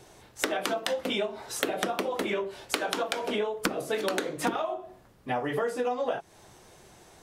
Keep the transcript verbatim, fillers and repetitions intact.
Step, shuffle, heel, step, shuffle, heel, step, shuffle, heel, toe, single ring, toe. Now reverse it on the left.